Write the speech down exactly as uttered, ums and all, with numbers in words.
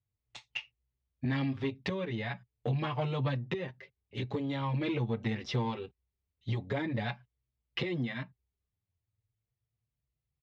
Nam Victoria omako lobo adek i kunyango me lobo del col Uganda, Kenya